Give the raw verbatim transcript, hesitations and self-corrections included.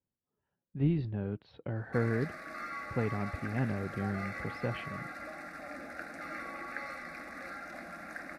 These notes are heard played on piano during processions.